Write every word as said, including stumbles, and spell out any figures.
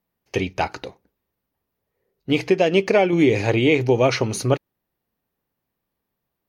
tri takto. Nech teda nekráľuje hriech vo vašom smrti,